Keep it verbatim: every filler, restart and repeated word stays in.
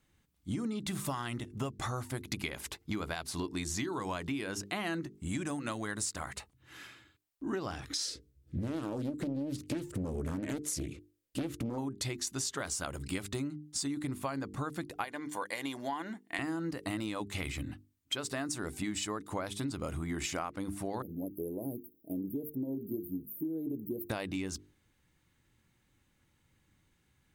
You need to find the perfect gift. You have absolutely zero ideas, and you don't know where to start. Relax. Now you can use gift mode on Etsy. Gift mode takes the stress out of gifting, so you can find the perfect item for anyone and any occasion. Just answer a few short questions about who you're shopping for and what they like, and gift mode gives you curated gift ideas